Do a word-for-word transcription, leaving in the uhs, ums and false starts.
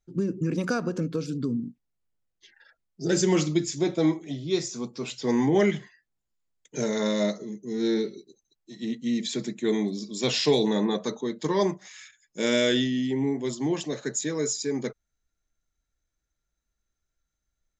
Вы наверняка об этом тоже думали. Знаете, может быть, в этом есть вот то, что он моль, и, и все-таки он зашел на, на такой трон, и ему, возможно, хотелось всем доказать,